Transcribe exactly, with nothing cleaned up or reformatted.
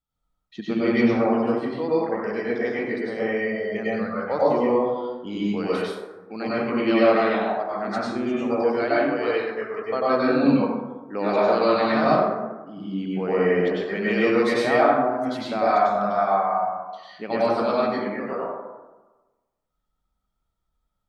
Si tú no tienes un negocio fijo, requiere de gente que esté dentro del negocio y pues una disponibilidad horaria para ganarse un negocio online, pues de cualquier parte del mundo lo vas a poder manejar y pues depende de lo que sea, necesitas, digamos, hasta tanto tiempo.